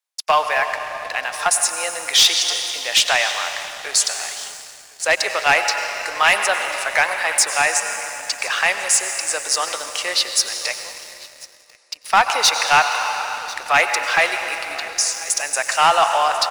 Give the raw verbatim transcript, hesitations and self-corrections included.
Das Bauwerk mit einer faszinierenden Geschichte in der Steiermark, Österreich. Seid ihr bereit, gemeinsam in die Vergangenheit zu reisen und die Geheimnisse dieser besonderen Kirche zu entdecken? Die Pfarrkirche Gradkorn, geweiht dem heiligen Egidius, ist ein sakraler Ort,